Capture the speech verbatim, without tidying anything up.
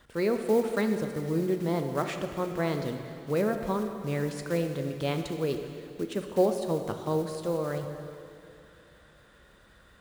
Three or four friends of the wounded man rushed upon Brandon, whereupon Mary screamed and began to weep, which of course told the whole story.